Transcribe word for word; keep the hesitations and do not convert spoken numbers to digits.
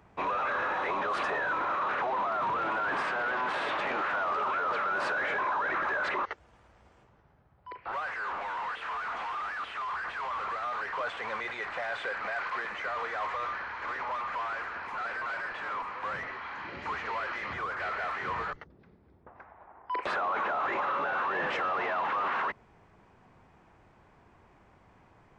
Angels ten, four mile blue nine sevens, two thousand routes for the section. Ready for tasking. Roger, Warhorse five one, I am Stalker two on the ground, requesting immediate cast at map grid Charlie Alpha, three one five, niner niner two, break. Push to I P Buick, I'll copy, over. Solid copy, map grid Charlie Alpha, free.